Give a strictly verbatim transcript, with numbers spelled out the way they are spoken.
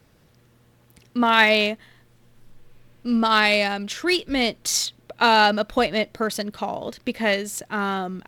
my my um, treatment um, appointment person called because um,